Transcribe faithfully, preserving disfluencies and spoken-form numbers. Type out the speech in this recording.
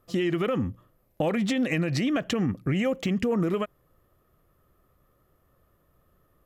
இருவரும் origin energy மற்றும் Rio Tinto நிறுவன